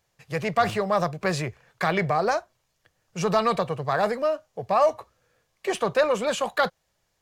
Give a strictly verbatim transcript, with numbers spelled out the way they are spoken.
Γιατί υπάρχει ομάδα που παίζει καλή μπάλα, ζωντανότατο το παράδειγμα, ο ΠΑΟΚ, και στο τέλος λες όχι κάτι.